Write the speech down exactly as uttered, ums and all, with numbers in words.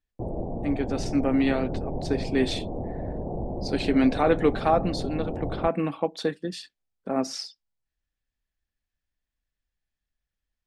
Ich denke, das sind bei mir halt hauptsächlich solche mentale Blockaden, so innere Blockaden noch hauptsächlich, dass